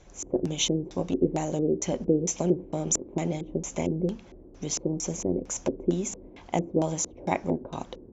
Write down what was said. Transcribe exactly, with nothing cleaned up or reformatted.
Submissions will be evaluated based on the firm's financial standing, resources and expertise, as well as track record.